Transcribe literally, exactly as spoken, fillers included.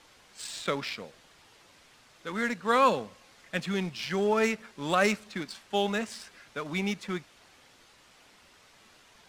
social. That we are to grow and to enjoy life to its fullness, that we need to